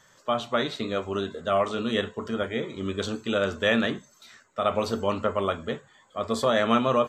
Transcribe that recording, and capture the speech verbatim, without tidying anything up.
পাশবাই সিঙ্গাপুরে যাওয়ার জন্য এয়ারপোর্ট থেকে তাকে ইমিগ্রেশন ক্লিয়ারেন্স দেয় নাই, তারা বলছে বন্ড পেপার লাগবে, অথচ এমআইএমের